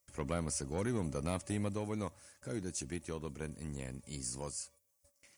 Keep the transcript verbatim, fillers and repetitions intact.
problema sa gorivom, da nafte ima dovoljno, kao i da će biti odobren njen izvoz.